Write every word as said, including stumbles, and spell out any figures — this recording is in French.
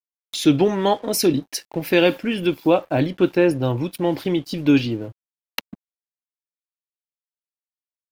Ce bombement insolite conférait plus de poids à l'hypothèse d'un voûtement primitif d'ogive.